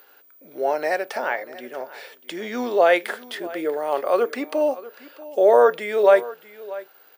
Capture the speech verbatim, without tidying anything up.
one at a time. You know, do you like to be around other people, or do you like